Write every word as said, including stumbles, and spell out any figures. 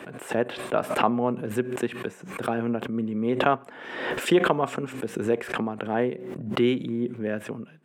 Z, das Tamron siebzig bis dreihundert Millimeter, vier Komma fünf bis sechs Komma drei D I Version